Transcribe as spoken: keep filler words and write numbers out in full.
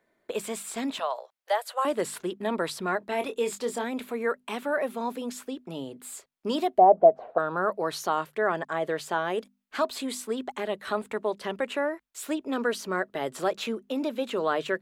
is essential. That's why the Sleep Number Smart Bed is designed for your ever-evolving sleep needs. Need a bed that's firmer or softer on either side? Helps you sleep at a comfortable temperature? Sleep Number Smart Beds let you individualize your